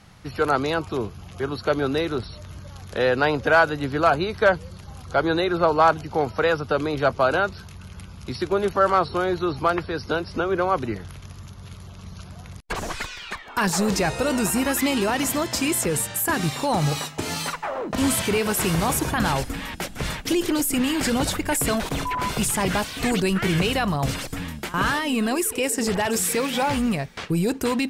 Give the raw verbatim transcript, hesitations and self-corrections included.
Posicionamento pelos caminhoneiros é, na entrada de Vila Rica, caminhoneiros ao lado de Confresa também já parando, e segundo informações, os manifestantes não irão abrir. Ajude a produzir as melhores notícias. Sabe como? Inscreva-se em nosso canal. Clique no sininho de notificação e saiba tudo em primeira mão. Ah, e não esqueça de dar o seu joinha. O YouTube